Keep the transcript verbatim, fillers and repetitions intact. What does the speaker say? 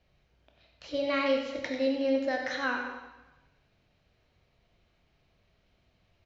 Tina is cleaning the car.